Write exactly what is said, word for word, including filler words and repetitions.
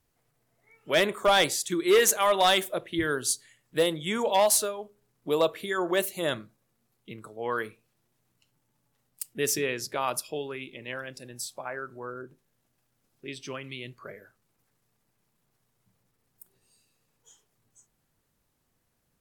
When Christ, who is our life, appears, then you also will appear with him in glory. This is God's holy, inerrant, and inspired word. Please join me in prayer.